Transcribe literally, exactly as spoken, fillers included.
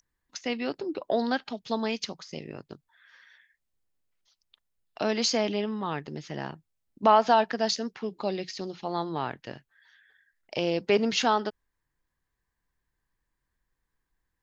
seviyordum ki onları toplamayı çok seviyordum. Öyle şeylerim vardı mesela. Bazı arkadaşlarımın pul koleksiyonu falan vardı. Ee, benim şu anda